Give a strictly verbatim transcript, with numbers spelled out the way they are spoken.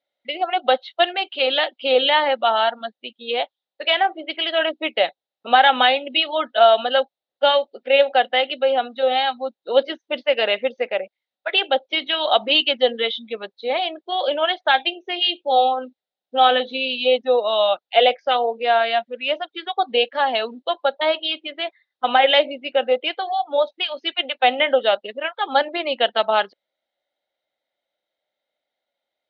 लेकिन हमने बचपन में खेला खेला है, बाहर मस्ती की है, तो क्या है ना, फिजिकली थोड़े फिट है। हमारा माइंड भी वो अ, मतलब क्रेव करता है कि भाई हम जो है वो वो चीज फिर से करें, फिर से करें। बट ये बच्चे जो अभी के जनरेशन के बच्चे हैं, इनको इन्होंने स्टार्टिंग से ही फोन टेक्नोलॉजी, ये जो एलेक्सा हो गया या फिर ये सब चीजों को देखा है, उनको पता है कि ये चीजें हमारी लाइफ इजी कर देती है, तो वो मोस्टली उसी पे डिपेंडेंट हो जाते हैं, फिर उनका मन भी नहीं करता बाहर